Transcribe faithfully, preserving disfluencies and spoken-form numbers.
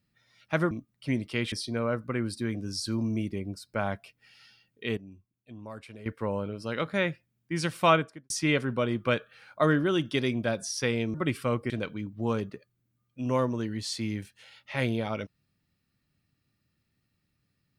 have communications. You know, everybody was doing the Zoom meetings back in in March and April, and it was like, okay, these are fun. It's good to see everybody, but are we really getting that same everybody focus that we would normally receive hanging out?